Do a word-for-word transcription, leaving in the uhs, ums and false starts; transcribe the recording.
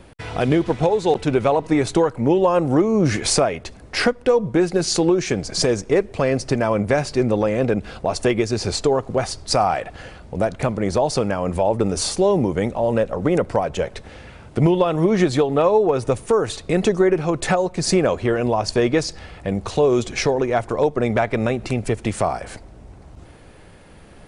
A new proposal to develop the historic Moulin Rouge site. Tripto Business Solutions says it plans to now invest in the land in Las Vegas's historic West Side. Well, that company is also now involved in the slow-moving Allnet Arena project. The Moulin Rouge, as you'll know, was the first integrated hotel casino here in Las Vegas and closed shortly after opening back in nineteen fifty-five.